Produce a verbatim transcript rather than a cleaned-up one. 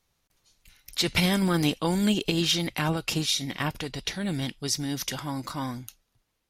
Japan won the only Asian allocation after the tournament was moved to Hong Kong.